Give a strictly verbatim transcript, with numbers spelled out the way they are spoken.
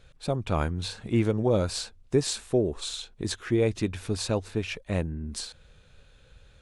Sometimes, even worse, this force is created for selfish ends.